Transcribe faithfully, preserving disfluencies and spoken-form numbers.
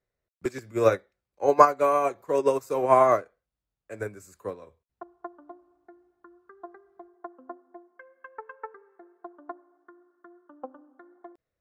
Bitches be like, oh my God, Crollo so hard. And then this is Crollo.